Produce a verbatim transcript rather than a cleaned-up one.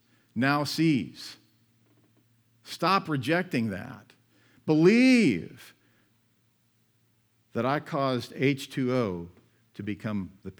now sees. Stop rejecting that. Believe that I caused H two O to become the